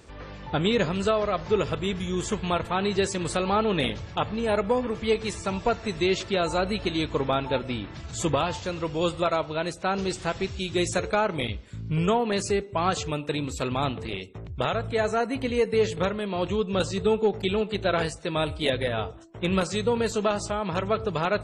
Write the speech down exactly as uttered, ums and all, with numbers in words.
अमीर हमजा और अब्दुल हबीब यूसुफ मरफानी जैसे मुसलमानों ने अपनी अरबों रुपये की संपत्ति देश की आजादी के लिए कुर्बान कर दी। सुभाष चंद्र बोस द्वारा अफगानिस्तान में स्थापित की गई सरकार में नौ में से पांच मंत्री मुसलमान थे। भारत की आजादी के लिए देश भर में मौजूद मस्जिदों को किलों की तरह इस्तेमाल किया गया। इन मस्जिदों में सुबह शाम हर वक्त भारत